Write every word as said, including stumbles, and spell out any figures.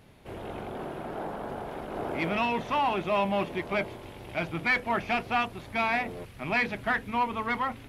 Even old Sol is almost eclipsed. As the vapor shuts out the sky and lays a curtain over the river,